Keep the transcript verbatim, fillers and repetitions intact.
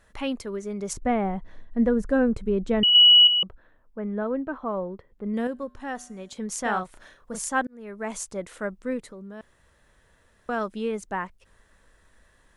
Painter was in despair, and there was going to be a general job, when lo and behold, the noble personage himself was suddenly arrested for a brutal murder twelve years back.